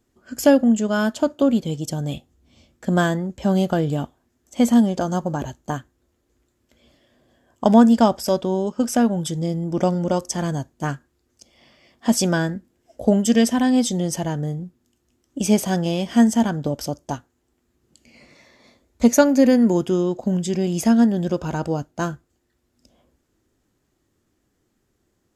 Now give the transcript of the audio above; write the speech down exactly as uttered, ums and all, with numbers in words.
흑설공주가 첫 돌이 되기 전에 그만 병에 걸려 세상을 떠나고 말았다. 어머니가 없어도 흑설공주는 무럭무럭 자라났다. 하지만 공주를 사랑해주는 사람은 이 세상에 한 사람도 없었다. 백성들은 모두 공주를 이상한 눈으로 바라보았다.